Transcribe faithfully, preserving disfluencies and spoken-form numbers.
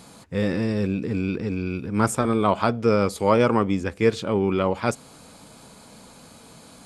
ال ال ال مثلا لو حد صغير ما بيذاكرش، او لو حس